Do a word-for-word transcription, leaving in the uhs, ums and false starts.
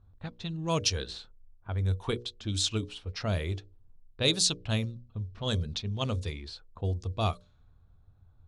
Captain Rogers, having equipped two sloops for trade, Davis obtained employment in one of these, called the Buck.